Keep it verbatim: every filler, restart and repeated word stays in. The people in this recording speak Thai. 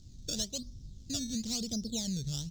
แต่เราก็นั่งกินข้าวด้วยกันทุกวันนี่คะ